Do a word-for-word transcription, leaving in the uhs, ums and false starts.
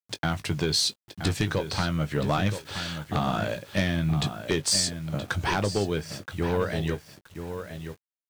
after this after difficult this time of your life, of your uh, life. and uh, it's and uh, compatible it's with compatible your and your your and your